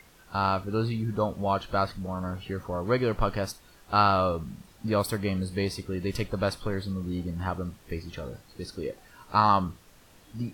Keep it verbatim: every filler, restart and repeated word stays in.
Uh, for those of you who don't watch basketball and are here for our regular podcast, uh, the All-Star Game is basically they take the best players in the league and have them face each other. That's basically it. Um, the